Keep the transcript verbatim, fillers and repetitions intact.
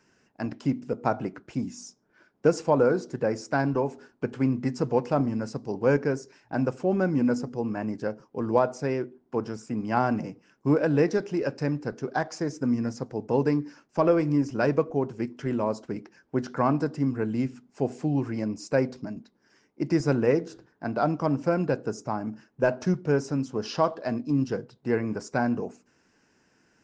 and keep the public peace. This follows today's standoff between Ditsobotla municipal workers and the former municipal manager Olwatse Bojosinyane, who allegedly attempted to access the municipal building following his Labour Court victory last week, which granted him relief for full reinstatement. It is alleged, and unconfirmed at this time, that two persons were shot and injured during the standoff.